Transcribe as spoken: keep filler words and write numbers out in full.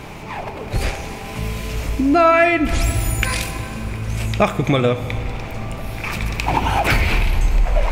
Nein! Ach, guck mal da.